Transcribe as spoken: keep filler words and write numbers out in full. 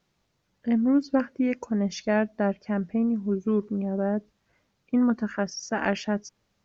امروز وقتی یک کنشگر در کمپینی حضور می‌یابد، این متخصص ارشد